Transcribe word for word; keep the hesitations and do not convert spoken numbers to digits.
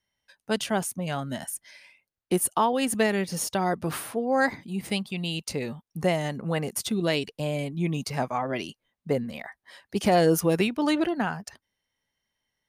But trust me on this. It's always better to start before you think you need to than when it's too late and you need to have already been there. Because whether you believe it or not,